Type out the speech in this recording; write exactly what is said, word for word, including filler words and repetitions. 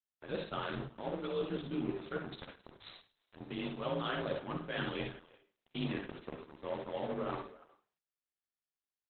By this time, all the villagers knew the circumstances, and being well nigh like one family, Enid was all around.